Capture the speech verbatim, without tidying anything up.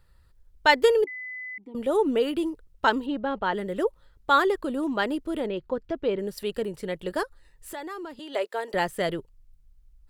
పద్దెనిమిదవ శతాబ్దంలో మెయిడింగు పమ్హీబా పాలనలో పాలకులు మణిపూర్ అనే కొత్త పేరును స్వీకరించినట్లుగా సనామహి లైకాన్ రాశారు.